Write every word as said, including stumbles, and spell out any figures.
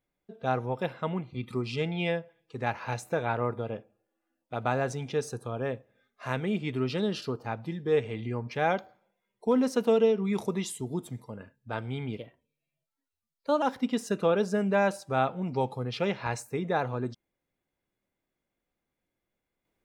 در واقع همون هیدروژنیه که در هسته قرار داره و بعد از اینکه ستاره همه هیدروژنش رو تبدیل به هلیوم کرد، کل ستاره روی خودش سقوط میکنه و میمیره. تا وقتی که ستاره زنده است و اون واکنش‌های هسته‌ای در حال